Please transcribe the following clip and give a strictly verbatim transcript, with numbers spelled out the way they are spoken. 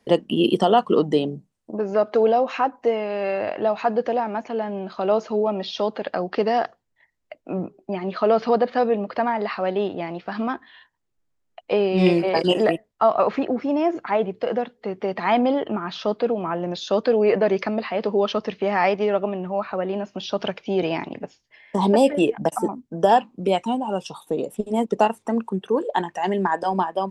رج- يطلعك لقدام. بالظبط. ولو حد لو حد طلع مثلا خلاص هو مش شاطر او كده، م- يعني خلاص هو ده بسبب المجتمع اللي حواليه، يعني فاهمة. امم إيه فاهماكي. لا اه وفي وفي ناس عادي بتقدر ت- تتعامل مع الشاطر ومع اللي مش شاطر، ويقدر يكمل حياته وهو شاطر فيها عادي، رغم ان هو حواليه ناس مش شاطرة كتير يعني. بس بس هي فهماكي بس اه ده بيعتمد على الشخصيه. في ناس بتعرف تعمل كنترول، انا اتعامل مع ده ومع ده